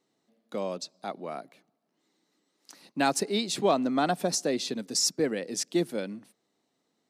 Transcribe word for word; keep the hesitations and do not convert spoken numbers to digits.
God at work. Now to each one the manifestation of the Spirit is given